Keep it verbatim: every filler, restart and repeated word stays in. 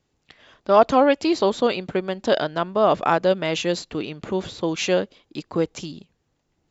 the authorities also implemented a number of other measures to improve social equity